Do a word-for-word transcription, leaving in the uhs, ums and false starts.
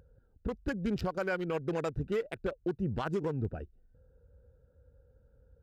প্রত্যেক দিন সকালে আমি নর্দমাটা থেকে একটা অতি বাজে গন্ধ পাই।